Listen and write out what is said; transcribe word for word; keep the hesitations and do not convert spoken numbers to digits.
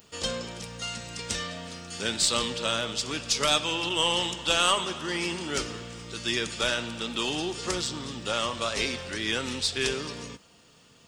Then sometimes we'd travel on down the Green River to the abandoned old prison down by Adrian's Hill.